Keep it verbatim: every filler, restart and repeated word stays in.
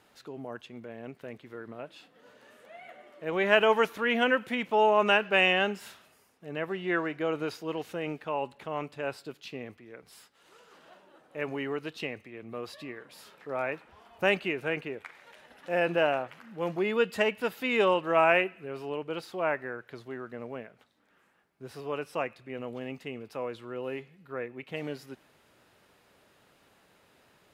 School Marching Band. Thank you very much. And we had over three hundred people on that band. And every year we go to this little thing called Contest of Champions. And we were the champion most years, right? Thank you, thank you. And uh, when we would take the field, right, there was a little bit of swagger because we were going to win. This is what it's like to be in a winning team. It's always really great. We came as the